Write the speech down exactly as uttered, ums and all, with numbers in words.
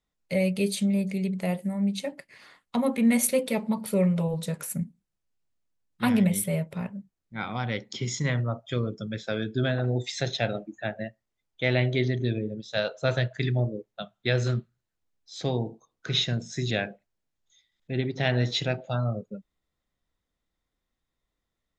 E, geçimle ilgili bir derdin olmayacak. Ama bir meslek yapmak zorunda olacaksın. Hangi Yani mesleği yapardın? ya var ya kesin emlakçı olurdum mesela. Böyle dümenden ofis açardım bir tane. Gelen gelirdi böyle mesela. Zaten klimalı ortam. Yazın soğuk, kışın sıcak. Böyle bir tane de çırak falan alırdım.